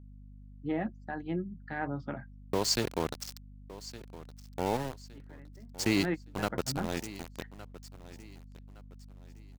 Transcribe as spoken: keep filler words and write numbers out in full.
Yes, alguien cada dos horas. doce horas. doce horas. Oh, ¿diferente? Sí, una, una persona distinta. Una persona distinta. Una persona distinta.